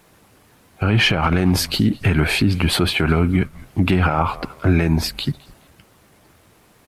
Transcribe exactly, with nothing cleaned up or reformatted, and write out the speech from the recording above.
Richard Lenski est le fils du sociologue Gerhard Lenski.